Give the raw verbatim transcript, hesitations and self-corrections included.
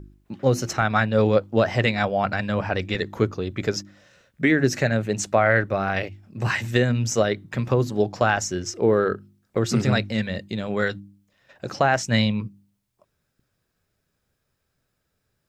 most of the time I know what, what heading I want. I know how to get it quickly because Beard is kind of inspired by by Vim's like composable classes or or something mm-hmm. like Emmet, you know, where a class name